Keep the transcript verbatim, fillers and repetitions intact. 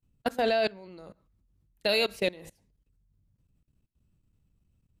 Más salado del mundo. Te doy opciones.